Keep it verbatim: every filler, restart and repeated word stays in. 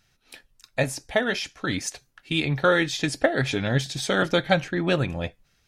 As parish priest, he encouraged his parishioners to serve their country willingly.